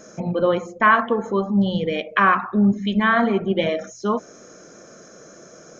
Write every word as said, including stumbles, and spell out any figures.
è stato fornire a un finale diverso